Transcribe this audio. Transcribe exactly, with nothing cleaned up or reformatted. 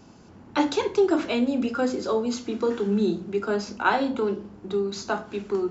I can't think of any because it's always people to me because I don't do stuff people